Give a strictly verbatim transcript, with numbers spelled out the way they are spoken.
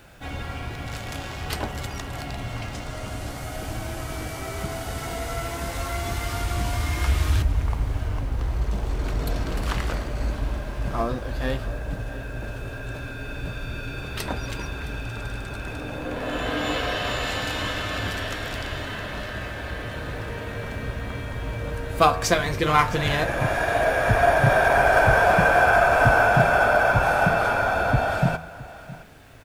Oh, okay. Fuck, something's gonna happen here.